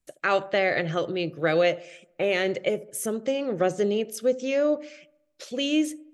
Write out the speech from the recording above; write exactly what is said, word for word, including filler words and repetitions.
out there and help me grow it. And if something resonates with you, please